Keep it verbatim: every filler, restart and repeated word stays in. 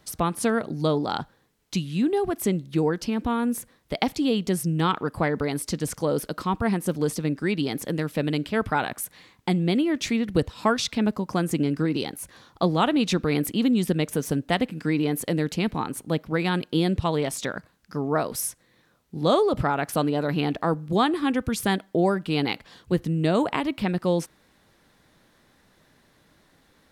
Sponsor Lola. Do you know what's in your tampons? The F D A does not require brands to disclose a comprehensive list of ingredients in their feminine care products, and many are treated with harsh chemical cleansing ingredients. A lot of major brands even use a mix of synthetic ingredients in their tampons, like rayon and polyester. Gross. Lola products, on the other hand, are one hundred percent organic, with no added chemicals.